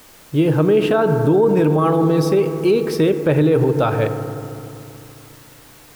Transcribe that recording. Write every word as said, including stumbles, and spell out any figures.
ये हमेशा दो निर्माणों में से एक से पहले होता है।